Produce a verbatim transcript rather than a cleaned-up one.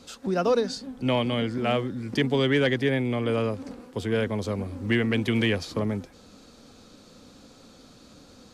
¿Cuidadores? No, no, el, la, el tiempo de vida que tienen no le da posibilidad de conocernos. Viven veintiún días solamente.